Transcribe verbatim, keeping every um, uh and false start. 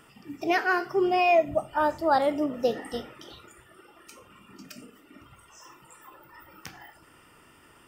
इतना आँखों में आंसू आ रहे धूप देख देख के।